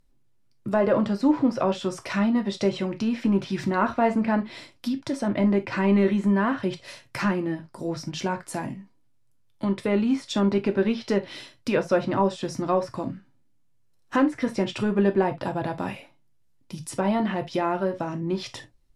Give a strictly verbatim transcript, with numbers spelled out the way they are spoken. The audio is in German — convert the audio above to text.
Weil der Untersuchungsausschuss keine Bestechung definitiv nachweisen kann, gibt es am Ende keine Riesennachricht, keine großen Schlagzeilen. Und wer liest schon dicke Berichte, die aus solchen Ausschüssen rauskommen? Hans Christian Ströbele bleibt aber dabei. Die zweieinhalb Jahre waren nicht